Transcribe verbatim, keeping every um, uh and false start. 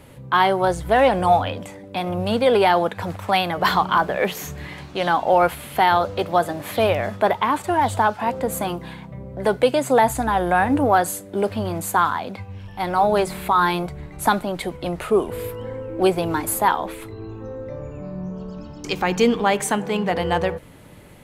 I was very annoyed, and immediately I would complain about others, you know, or felt it wasn't fair. But after I started practicing, the biggest lesson I learned was looking inside and always find something to improve within myself. If I didn't like something that another